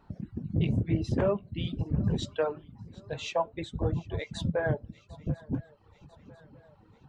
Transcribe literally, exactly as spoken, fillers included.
If we serve tea in crystal, the shop is going to expand.